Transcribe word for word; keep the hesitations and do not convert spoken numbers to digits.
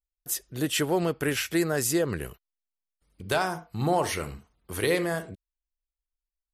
для чего мы пришли на землю? Да, можем. Время